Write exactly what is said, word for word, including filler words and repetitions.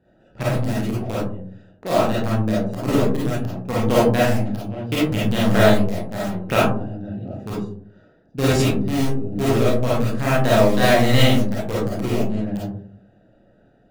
พระอาจารย์ทุกคนก็อาจจะทำแบบสำรวจที่มันตรงๆได้นะครับว่าคิดเห็นอย่างไรแก่การกลับโดยสิ่งที่ดูแล้วพอจะคาดเดาได้แน่ๆจากบทปฏิบัตินี้นะครับ